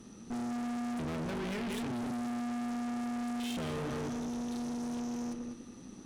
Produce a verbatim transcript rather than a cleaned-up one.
and I've never used it. So